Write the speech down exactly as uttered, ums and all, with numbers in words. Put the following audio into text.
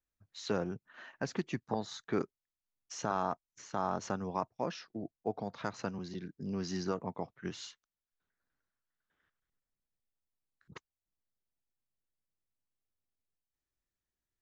seul, est-ce que tu penses que ça, ça, ça nous rapproche ou au contraire, ça nous, il- nous isole encore plus?